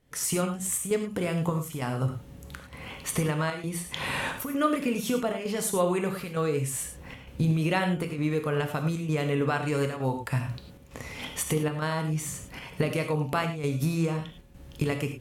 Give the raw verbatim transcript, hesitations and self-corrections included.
siempre han confiado. Stella Maris fue el nombre que eligió para ella su abuelo genovés, inmigrante que vive con la familia en el barrio de La Boca. Stella Maris, la que acompaña y guía y la que